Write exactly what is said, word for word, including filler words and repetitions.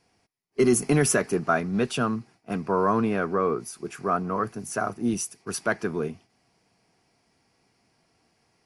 It is intersected by Mitcham and Boronia roads which run north and south-east respectively.